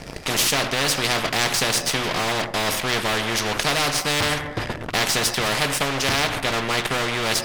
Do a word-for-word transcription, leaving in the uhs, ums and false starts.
can shut this. We have access to all, all three of our usual cutouts there, access to our headphone jack, got our micro U S